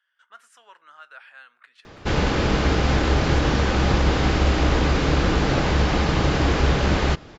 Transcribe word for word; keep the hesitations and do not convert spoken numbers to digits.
ما تتصور انه هذا احيانا ممكن يشكل.